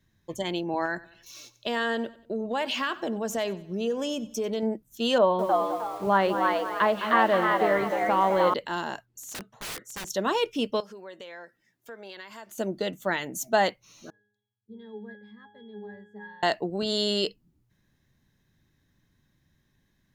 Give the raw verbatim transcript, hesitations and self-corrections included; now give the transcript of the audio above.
anymore. And what happened was I really didn't feel like I had a very solid uh, support system. I had people who were there for me, and I had some good friends, but you know what happened was uh, we